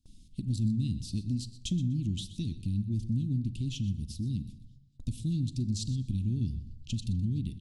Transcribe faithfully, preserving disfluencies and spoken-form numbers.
It was immense, at least two meters thick, and with no indication of its length. The flames didn't stop it at all, just annoyed it.